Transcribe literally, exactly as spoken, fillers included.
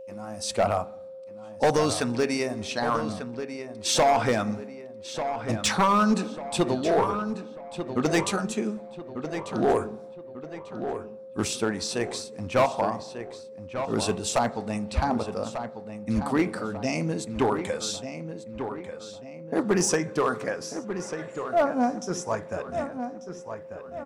Ananias got up. All those in Lydia and Sharon saw him and turned to the Lord. Who did they turn to? Who did they turn to? Lord. Who did they turn to? Verse thirty-six, in Joppa, there was a disciple named Tabitha. In Greek, her name is Dorcas. Everybody say Dorcas. Everybody say Dorcas. I just like that name. I just like that name.